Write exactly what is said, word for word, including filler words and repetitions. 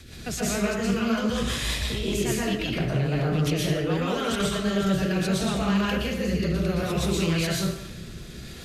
Y salpica para la provincia de Lugo. Los contenedores de la Casa Márquez, desde todo el trabajo suyo.